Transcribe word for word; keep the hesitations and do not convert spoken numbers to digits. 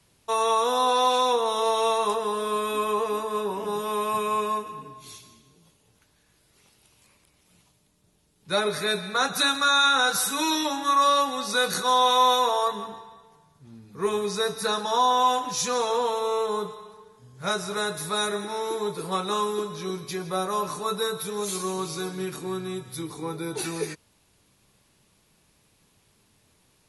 در خدمت معصوم روزه خوان روزه تمام شد، حضرت فرمود حالا اونجور که برا خودتون روزه میخونید تو خودتون